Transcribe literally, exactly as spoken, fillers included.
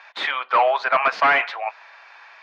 to those that I'm assigned to.